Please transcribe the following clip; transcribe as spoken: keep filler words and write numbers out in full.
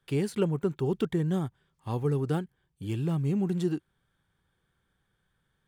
கேஸ்ல மட்டும் தோத்துட்டேன்னா அவ்வளவு தான், எல்லாமே முடிஞ்சது.